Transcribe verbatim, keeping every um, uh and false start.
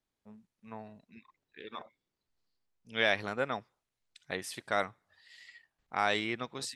Não, eu não. É, a Irlanda não. Aí eles ficaram. Aí não consegui.